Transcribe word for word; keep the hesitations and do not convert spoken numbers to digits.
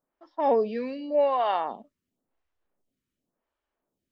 好幽默啊！